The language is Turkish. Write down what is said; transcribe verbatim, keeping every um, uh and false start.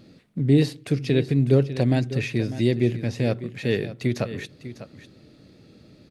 Biz Türkçe rap'in dört temel taşıyız diye bir mesaj atmış, şey tweet atmıştı.